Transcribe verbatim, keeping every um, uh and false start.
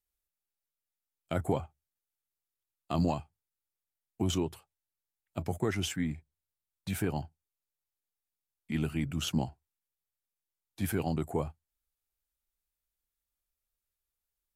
À quoi? À moi. Aux autres. À pourquoi je suis différent. Il rit doucement. Différent de quoi?